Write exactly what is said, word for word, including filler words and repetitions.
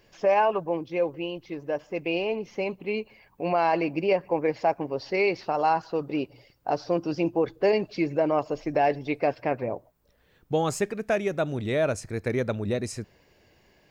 Marcelo, bom dia, ouvintes da C B N. Sempre uma alegria conversar com vocês, falar sobre assuntos importantes da nossa cidade de Cascavel. Bom, a Secretaria da Mulher, a Secretaria da Mulher e